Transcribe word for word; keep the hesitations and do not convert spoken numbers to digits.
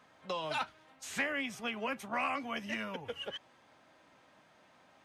No. Seriously, what's wrong with you?